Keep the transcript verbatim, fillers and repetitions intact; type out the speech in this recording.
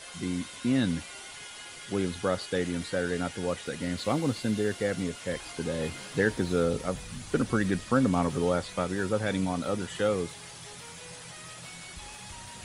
be in Williams-Brice Stadium Saturday night to watch that game. So I'm going to send Derek Abney a text today. Derek is a, I've been a pretty good friend of mine over the last five years. I've had him on other shows.